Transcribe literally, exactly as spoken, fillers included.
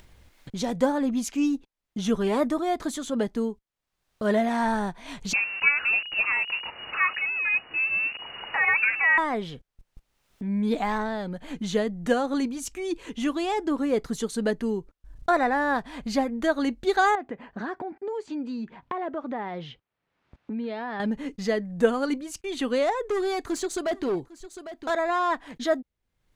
J'adore les biscuits. J'aurais adoré être sur son bateau. Oh là là, j'ai... Miam, j'adore les biscuits. J'aurais adoré être sur ce bateau. Oh là là, j'adore les pirates. Raconte-nous, Cindy, à l'abordage. Miam, j'adore les biscuits. J'aurais adoré être sur ce bateau. Oh là là, j'adore...